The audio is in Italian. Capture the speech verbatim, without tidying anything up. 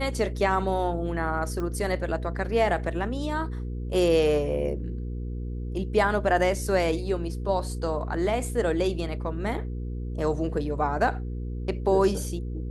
cerchiamo una soluzione per la tua carriera, per la mia, e il piano per adesso è: io mi sposto all'estero, lei viene con me e ovunque io vada, e poi Perfetto. si